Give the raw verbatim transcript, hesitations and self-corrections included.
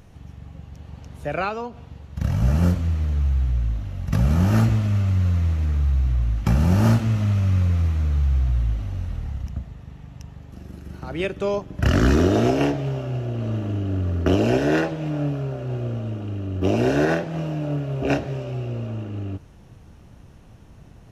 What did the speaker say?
Cerrado. Abierto.